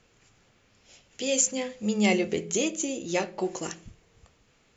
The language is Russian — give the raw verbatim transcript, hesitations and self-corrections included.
песня меня любят дети я кукла